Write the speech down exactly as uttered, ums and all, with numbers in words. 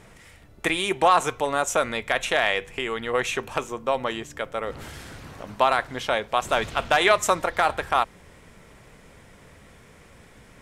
Три базы полноценные качает. И у него еще база дома есть, которую там, барак мешает поставить. Отдает центр карты Харт.